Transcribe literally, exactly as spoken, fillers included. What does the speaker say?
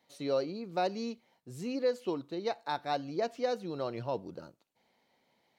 آسیایی ولی زیر سلطه اقلیتی از یونانی ها بودند.